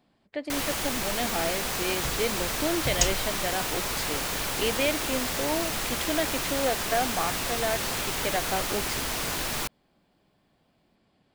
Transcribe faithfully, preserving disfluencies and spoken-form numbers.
একটা জিনিসটা খুব মনে হয় যে যে নতুন জেনারেশন যারা হচ্ছে, এদের কিন্তু কিছু না কিছু একটা মার্শাল আর্ট শিখে রাখা উচিত।